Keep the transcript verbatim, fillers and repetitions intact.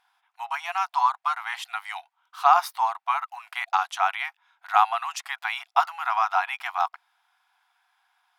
مبینہ طور پر ویشنویوں خاص طور پر ان کے آچاریہ رامانج کے تئیں عدم رواداری کے واقع